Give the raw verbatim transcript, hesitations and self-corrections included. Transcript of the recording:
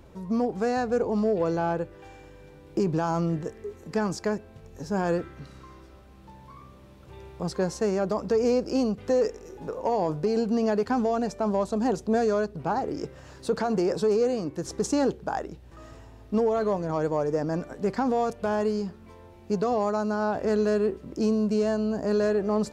väver och målar ibland ganska så här, vad ska jag säga, det är inte avbildningar, det kan vara nästan vad som helst. Om jag gör ett berg så, kan det, så är det inte ett speciellt berg. Några gånger har det varit det, men det kan vara ett berg i Dalarna eller Indien eller någonstans